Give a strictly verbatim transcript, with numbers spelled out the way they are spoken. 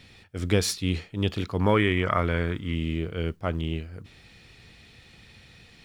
w gestii nie tylko mojej, ale i y, pani